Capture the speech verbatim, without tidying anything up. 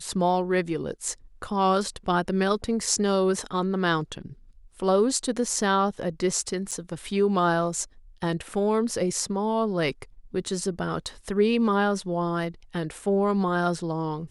small rivulets caused by the melting snows on the mountain, flows to the south a distance of a few miles and forms a small lake which is about three miles wide and four miles long.